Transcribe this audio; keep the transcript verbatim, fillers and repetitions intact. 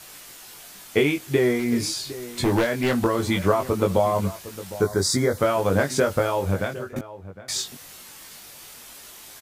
Eight days to Randy Ambrosie dropping the bomb that the C F L and X F L have entered.